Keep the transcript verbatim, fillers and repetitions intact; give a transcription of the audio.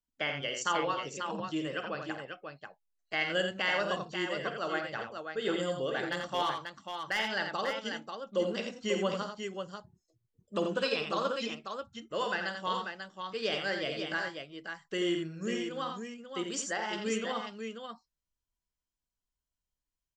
càng dạy sâu á, thì cái phần chia này rất quan trọng, rất quan trọng. Càng lên cao cái phần chia này rất là quan trọng. Ví dụ như hôm bữa bạn đang kho, đang làm toán lớp chín, đụng cái chia quên hết, chia quên hết. Đụng tới cái dạng toán lớp chín, toán lớp chín. Đúng không? Bạn đang kho, bạn đang kho. Cái dạng đó là dạng gì ta? Là dạng gì ta? Tìm nguyên đúng không? Tìm x đã an nguyên đúng không? Nguyên đúng không?